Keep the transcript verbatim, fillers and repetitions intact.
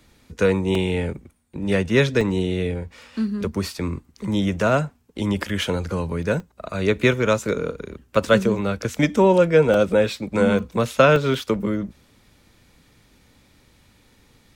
Это не, не одежда, не, угу. допустим, не еда и не крыша над головой, да? А я первый раз потратил угу. на косметолога, на, знаешь, на угу. массажи, чтобы...